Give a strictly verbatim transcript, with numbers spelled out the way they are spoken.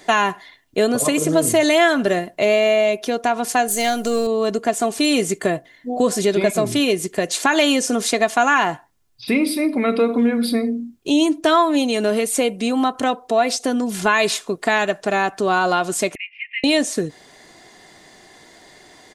Tá. Eu não Fala sei pra se você mim. lembra, é, que eu estava fazendo educação física, curso de educação Sim, física. Te falei isso, não chega a falar? sim, sim, comentou comigo, sim. E então, menino, eu recebi uma proposta no Vasco, cara, para atuar lá. Você acredita nisso?